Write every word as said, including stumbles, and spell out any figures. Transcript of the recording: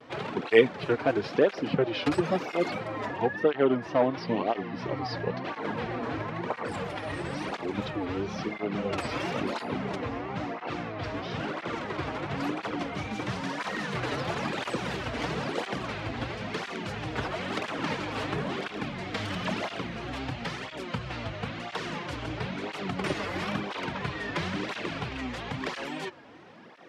Okay. Ich höre keine Steps, ich höre die Schüsse fast nicht. Hauptsache ich höre den Sound so, ah, du bist alles Spot. Ohne Tour ist hier wohl los.